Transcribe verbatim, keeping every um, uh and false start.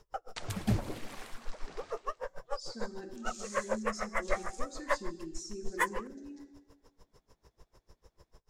So let me bring this up a little closer so you can see what I'm doing here.